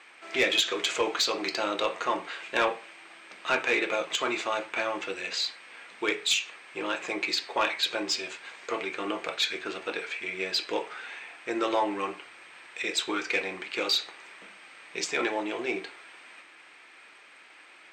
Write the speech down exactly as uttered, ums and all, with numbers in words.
yeah, just go to focus on guitar dot com. Now, I paid about twenty-five pounds for this, which you might think is quite expensive. Probably gone up actually because I've had it a few years, but in the long run it's worth getting because it's the only one you'll need.